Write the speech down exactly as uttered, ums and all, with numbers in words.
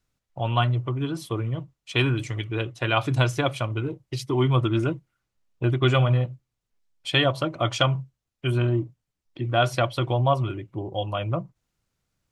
Online yapabiliriz, sorun yok. Şey dedi çünkü de, telafi dersi yapacağım dedi. Hiç de uymadı bize. Dedik hocam hani şey yapsak akşam üzeri bir ders yapsak olmaz mı dedik bu online'dan.